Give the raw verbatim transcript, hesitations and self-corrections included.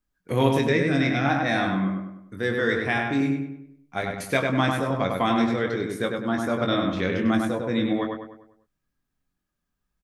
Well, today, honey, I am very, very happy. I accept myself. I finally started to accept myself, and I don't judge myself anymore.